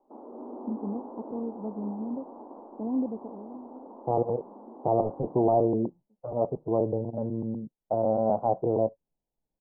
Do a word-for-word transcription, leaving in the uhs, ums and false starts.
Mungkin Dok, atau bagaimana Dok? Tolong dibaca ulang Dok. Kalau kalau sesuai kalau sesuai dengan uh, hasil lab